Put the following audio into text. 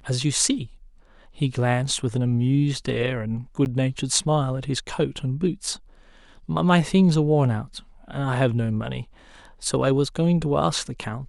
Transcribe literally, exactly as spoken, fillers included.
as you see." He glanced with an amused air and good-natured smile at his coat and boots. "My things are worn out, and I have no money, so I was going to ask the Count